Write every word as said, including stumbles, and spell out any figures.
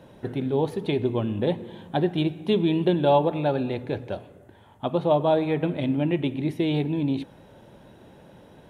Loss ചെയ്തുകൊണ്ട് അത് തിരിച്ച് വീണ്ടും ലോവർ ലെവലിലേക്ക് എത്താം. അപ്പോൾ സ്വാഭാവികമായിട്ടും എൻ വൺ ഡിക്രീസ് ചെയ്യായിരുന്നു ഇനീഷ്യൽ